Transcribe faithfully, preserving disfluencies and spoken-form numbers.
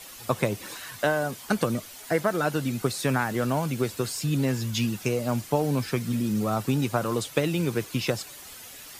Ok, uh, Antonio, hai parlato di un questionario, no? Di questo SINESG, che è un po' uno scioglilingua, quindi farò lo spelling per chi ci ascolta.